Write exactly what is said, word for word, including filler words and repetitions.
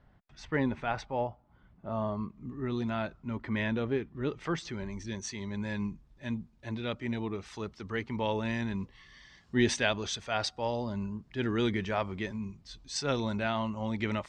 spraying the fastball. Um, really not no command of it. Really, first two innings didn't seem, and then and ended up being able to flip the breaking ball in and reestablish the fastball, and did a really good job of getting settling down, only giving up